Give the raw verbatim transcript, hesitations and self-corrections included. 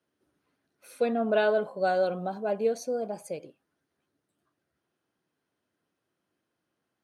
Fue nombrado el jugador más valioso de la serie.